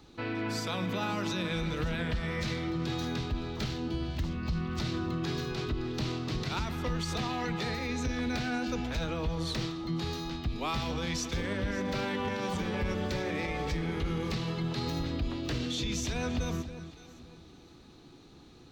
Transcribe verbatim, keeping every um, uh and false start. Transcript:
Sunflowers in the rain. I first saw her gazing at the petals while they stared back as if they knew. She said the